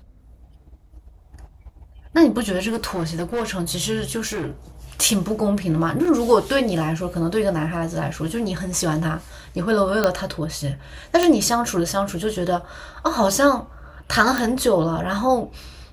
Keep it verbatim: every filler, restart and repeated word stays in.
那你不觉得这个妥协的过程其实就是挺不公平的吗？就是如果对你来说，可能对一个男孩子来说，就是你很喜欢他，你会了为了他妥协，但是你相处的相处就觉得啊，好像谈了很久了，然后